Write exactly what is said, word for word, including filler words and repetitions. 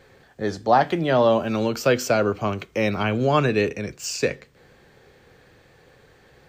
It's black and yellow, and it looks like Cyberpunk, and I wanted it, and it's sick.